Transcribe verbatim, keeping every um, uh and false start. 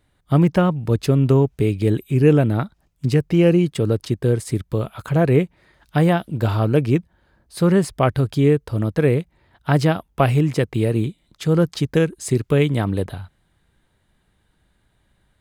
ᱚᱢᱤᱛᱟᱵᱷ ᱵᱚᱪᱪᱚᱱ ᱫᱚ ᱯᱮᱜᱮᱞ ᱤᱨᱟᱹᱞ ᱟᱱᱟᱜ ᱡᱟᱹᱛᱤᱭᱟᱹᱨᱤ ᱪᱚᱞᱚᱛᱪᱤᱛᱟᱹᱨ ᱥᱤᱨᱯᱟᱹ ᱟᱠᱷᱲᱟᱨᱮ ᱟᱭᱟᱜ ᱜᱟᱦᱟᱣ ᱞᱟᱹᱜᱤᱫ ᱥᱚᱨᱮᱥ ᱯᱟᱴᱷᱚᱠᱤᱭᱟᱹ ᱛᱷᱚᱱᱚᱛ ᱨᱮ ᱟᱡᱟᱜ ᱯᱟᱹᱦᱤᱞ ᱡᱟᱹᱛᱤᱭᱟᱹᱨᱤ ᱪᱚᱞᱚᱛᱪᱤᱛᱟᱹᱨ ᱥᱤᱨᱯᱟᱹᱭ ᱧᱟᱢ ᱞᱮᱫᱟ ᱾